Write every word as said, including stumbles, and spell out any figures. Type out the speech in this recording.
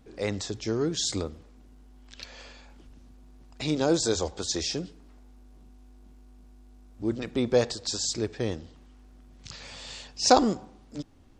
enter Jerusalem. He knows there's opposition. Wouldn't it be better to slip in? Some